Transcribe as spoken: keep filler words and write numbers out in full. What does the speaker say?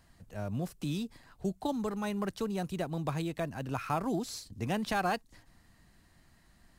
Uh, Mufti, hukum bermain mercun yang tidak membahayakan adalah harus dengan syarat